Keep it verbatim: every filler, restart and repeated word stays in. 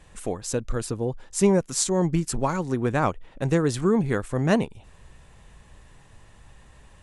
"For," said Percival, "seeing that the storm beats wildly without, and there is room here for many."